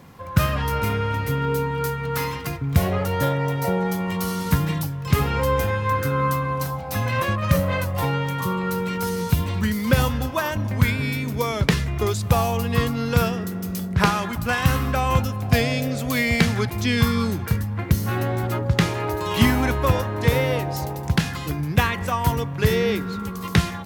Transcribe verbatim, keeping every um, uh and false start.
Remember when we were first falling in love, how we planned all the things we would do. Beautiful days, the nights all ablaze.